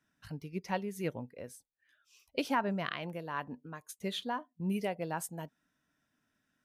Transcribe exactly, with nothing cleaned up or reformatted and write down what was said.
Digitalisierung ist. Ich habe mir eingeladen Max Tischler, niedergelassener